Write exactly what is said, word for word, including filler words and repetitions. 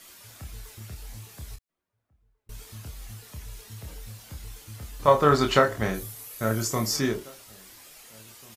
Thought there was a checkmate. I just don't see it.